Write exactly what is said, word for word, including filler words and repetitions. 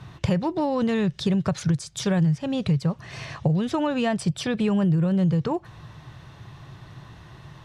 대부분을 기름값으로 지출하는 셈이 되죠. 어, 운송을 위한 지출 비용은 늘었는데도